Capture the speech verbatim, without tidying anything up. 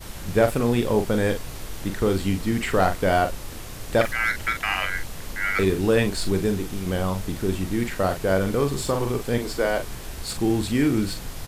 definitely open it because you do track that. Definitely links within the email because you do track that, and those are some of the things that schools use